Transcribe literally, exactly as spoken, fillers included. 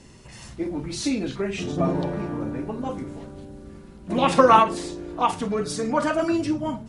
It will be seen as gracious by all people, and they will love you for it. Blot her out afterwards in whatever means you want.